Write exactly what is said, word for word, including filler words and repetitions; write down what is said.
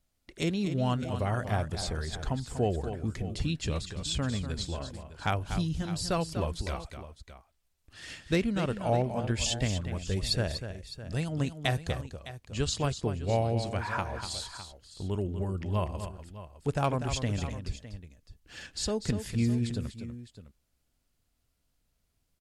Any one of our adversaries come forward who can teach us concerning this love, how he himself loves God. They do not at all understand what they say. They only echo, just like the walls of a house, the little word love, without understanding it. So confused and